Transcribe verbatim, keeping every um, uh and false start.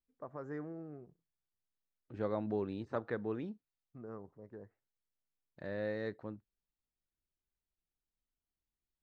Pra fazer um. Jogar um bolinho. Sabe o que é bolinho? Não, como é que é? É quando